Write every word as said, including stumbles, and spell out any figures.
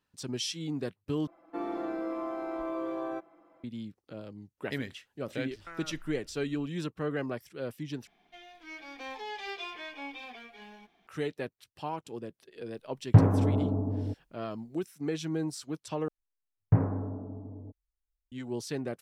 It's a machine that built three D um, graphic image, yeah, three D, right. that you create. So you'll use a program like uh, Fusion, create that part or that uh, that object in three D um, with measurements, with tolerance. You will send that